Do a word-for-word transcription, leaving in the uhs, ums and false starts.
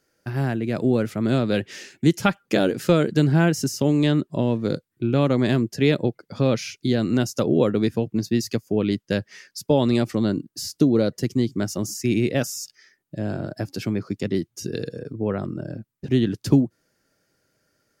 härliga år framöver. Vi tackar för den här säsongen av Lördag med M tre och hörs igen nästa år då vi förhoppningsvis ska få lite spaningar från den stora teknikmässan C E S eh, eftersom vi skickar dit eh, våran eh, pryltok